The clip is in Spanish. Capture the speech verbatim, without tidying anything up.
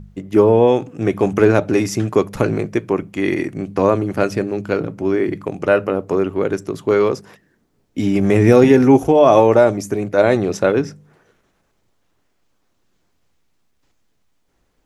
Yo me compré la Play cinco actualmente porque en toda mi infancia nunca la pude comprar para poder jugar estos juegos y me doy el lujo ahora a mis treinta años, ¿sabes?